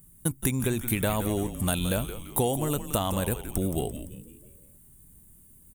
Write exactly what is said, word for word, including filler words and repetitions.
തിങ്കൾ കിടാവോ നല്ല കോമളത്താമര പൂവോ.